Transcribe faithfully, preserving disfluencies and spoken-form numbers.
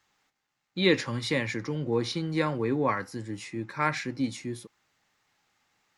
叶城县是中国新疆维吾尔自治区喀什地区所。